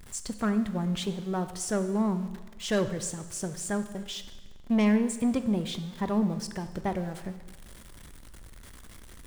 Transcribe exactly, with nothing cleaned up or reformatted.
to find one she had loved so long show herself so selfish. Mary's indignation had almost got the better of her.